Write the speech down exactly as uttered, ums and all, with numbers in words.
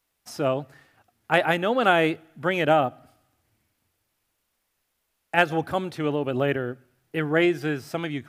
So I, I know when I bring it up, as we'll come to a little bit later, it raises some of you